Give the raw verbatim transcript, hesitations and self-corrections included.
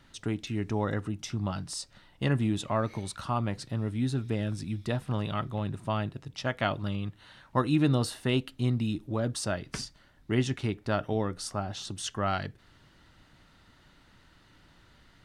straight to your door every two months. Interviews, articles, comics, and reviews of bands that you definitely aren't going to find at the checkout lane or even those fake indie websites. razorcake dot org slash subscribe.